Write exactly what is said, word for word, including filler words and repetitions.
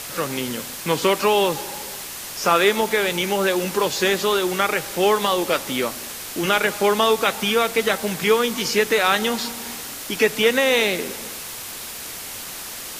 nuestros niños. Nosotros sabemos que venimos de un proceso de una reforma educativa, una reforma educativa que ya cumplió veintisiete años y que tiene